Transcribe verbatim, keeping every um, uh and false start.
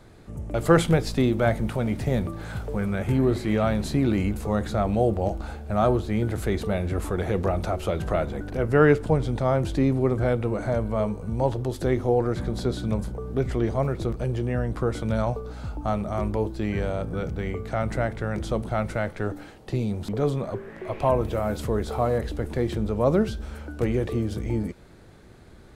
I first met Steve back in twenty ten when uh, he was the I N C lead for ExxonMobil and I was the interface manager for the Hebron Topsides project. At various points in time, Steve would have had to have um, multiple stakeholders consisting of literally hundreds of engineering personnel on, on both the, uh, the, the contractor and subcontractor teams. He doesn't ap apologize for his high expectations of others, but yet he's, he,